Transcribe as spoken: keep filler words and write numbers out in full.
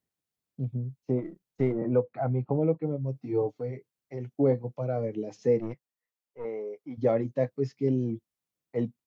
Ujú. Sí, sí, lo a mí como lo que me motivó fue el juego para ver la serie, eh, y ya ahorita, pues, que el el